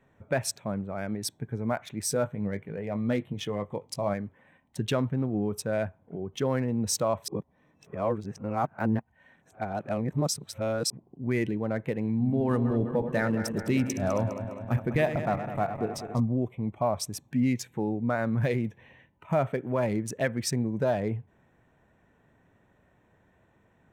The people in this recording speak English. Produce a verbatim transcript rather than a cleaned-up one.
The best times I am is because I'm actually surfing regularly. I'm making sure I've got time to jump in the water or join in the staff. And uh, muscles. Weirdly, when I'm getting more and more bogged down into the detail, I forget about the fact that I'm walking past this beautiful, man-made, perfect waves every single day.